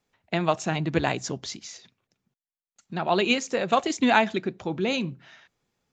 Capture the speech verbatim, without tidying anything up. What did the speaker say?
En wat zijn de beleidsopties? Nou, allereerst, wat is nu eigenlijk het probleem?